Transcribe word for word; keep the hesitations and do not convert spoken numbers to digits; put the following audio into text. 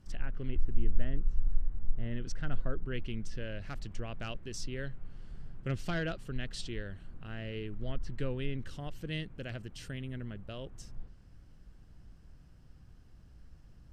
to acclimate to the event, and it was kind of heartbreaking to have to drop out this year. But I'm fired up for next year. I want to go in confident that I have the training under my belt.